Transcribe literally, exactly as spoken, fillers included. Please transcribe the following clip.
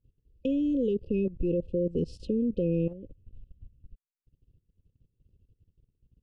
And look how beautiful this turned out.